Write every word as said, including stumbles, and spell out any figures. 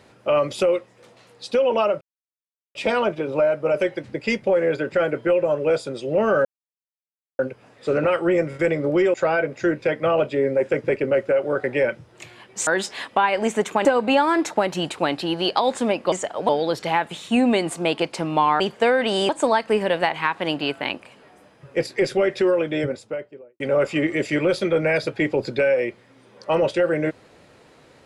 Um, so still a lot of challenges, lad, but I think the, the key point is they're trying to build on lessons learned. So they're not reinventing the wheel, tried and true technology, and they think they can make that work again. By at least the twenty. So beyond twenty twenty, the ultimate goal is to have humans make it to Mars. twenty thirty. What's the likelihood of that happening, do you think? It's it's way too early to even speculate. You know, if you if you listen to NASA people today, almost every new